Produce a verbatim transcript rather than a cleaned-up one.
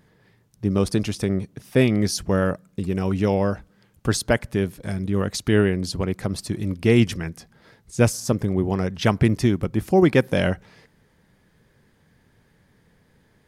the most interesting things were, you know, your perspective and your experience when it comes to engagement. So that's something we want to jump into. But before we get there,